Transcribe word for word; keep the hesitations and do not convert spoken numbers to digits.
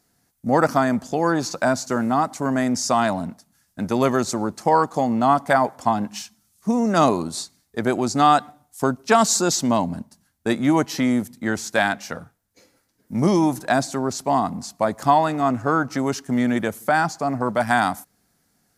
Mordecai implores Esther not to remain silent and delivers a rhetorical knockout punch. Who knows if it was not for just this moment that you achieved your stature? Moved, Esther responds by calling on her Jewish community to fast on her behalf.